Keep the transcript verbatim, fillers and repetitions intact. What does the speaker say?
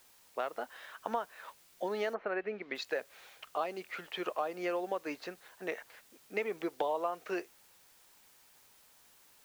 Ama onun yanı sıra dediğin gibi işte aynı kültür, aynı yer olmadığı için hani ne bileyim bir bağlantı